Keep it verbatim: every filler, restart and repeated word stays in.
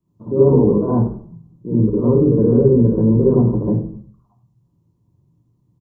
Nació en Bogotá, miembro de los Superiores Independientes de Santa Fe.